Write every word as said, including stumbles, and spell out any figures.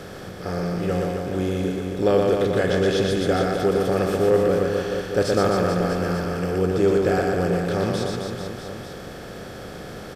Um, you know, we love the congratulations we got for the Final Four, but that's not on our mind now. You know, we'll deal with that when it comes.